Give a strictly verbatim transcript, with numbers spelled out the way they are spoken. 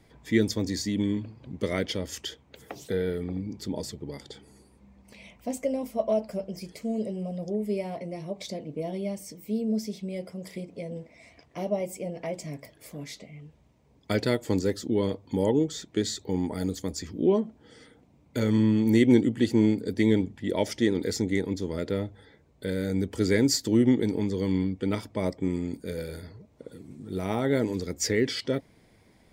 vierundzwanzig sieben Bereitschaft ähm, zum Ausdruck gebracht. Was genau vor Ort konnten Sie tun in Monrovia, in der Hauptstadt Liberias? Wie muss ich mir konkret Ihren Arbeits-, Ihren Alltag vorstellen? Alltag von sechs Uhr morgens bis um einundzwanzig Uhr. Ähm, neben den üblichen Dingen wie Aufstehen und Essen gehen und so weiter, äh, eine Präsenz drüben in unserem benachbarten äh, Lager, in unserer Zeltstadt.